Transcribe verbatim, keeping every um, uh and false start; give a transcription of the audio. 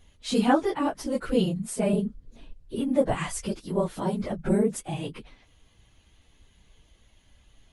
She held it out to the queen, saying, "In the basket you will find a bird's egg.